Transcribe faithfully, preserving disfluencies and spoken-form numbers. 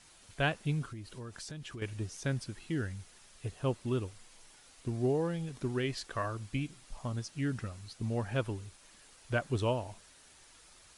If that increased or accentuated his sense of hearing, it helped little. The roaring of the race car beat upon his eardrums the more heavily. That was all.